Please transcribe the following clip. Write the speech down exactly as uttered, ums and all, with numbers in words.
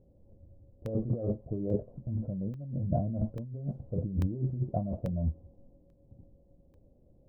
Sollte das Projekt Unternehmen in einer Stunde verdient jegliche Anerkennung.